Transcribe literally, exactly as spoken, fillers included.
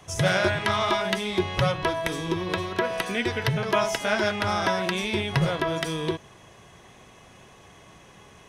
सै नाही प्रभु दूर, निकट बसै नाही प्रभु दूर।